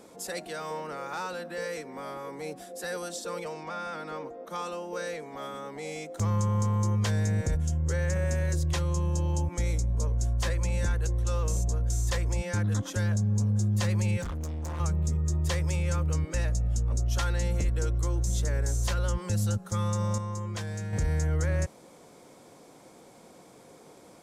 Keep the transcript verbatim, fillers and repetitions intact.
Take you on a holiday, mommy. Say what's on your mind, I'ma call away, mommy. Come and rescue me. Whoa. Take me out the club, whoa. Take me out the trap, whoa. Take me off the market, take me off the map. I'm tryna hit the group chat and tell them it's a come and rescue.